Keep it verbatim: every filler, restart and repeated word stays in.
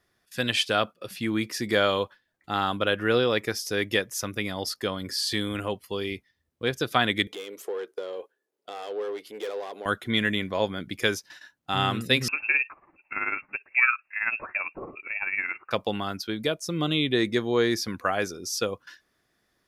finished up a few weeks ago, um, but I'd really like us to get something else going soon. Hopefully, we have to find a good game for it though, uh, where we can get a lot more community involvement because um, mm-hmm. thanks. couple months we've got some money to give away some prizes, so